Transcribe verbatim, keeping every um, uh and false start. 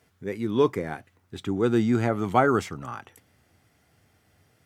that you look at as to whether you have the virus or not.